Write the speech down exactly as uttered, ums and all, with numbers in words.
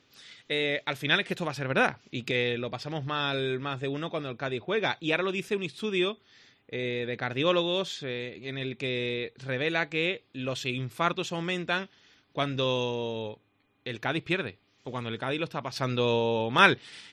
Eh, al final es que esto va a ser verdad y que lo pasamos mal más de uno cuando el Cádiz juega. Y ahora lo dice un estudio eh, de cardiólogos eh, en el que revela que los infartos aumentan cuando el Cádiz pierde o cuando el Cádiz lo está pasando mal.